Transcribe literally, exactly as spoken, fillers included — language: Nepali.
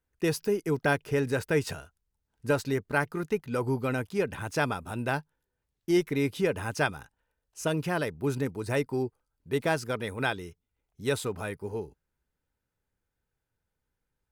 त्यस्तै एउटा खेल जस्तै छ, जसले प्राकृतिक लघुगणकीय ढाँचामा भन्दा एक रेखीय ढाँचामा सङ्ख्यालाई बुझ्ने बुझाइको विकास गर्ने हुनाले यसो भएको हो।